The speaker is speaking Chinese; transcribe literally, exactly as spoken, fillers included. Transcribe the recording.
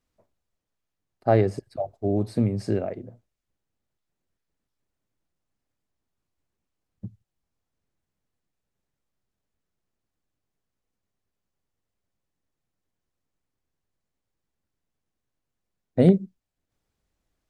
他也是从胡志明市来的。诶，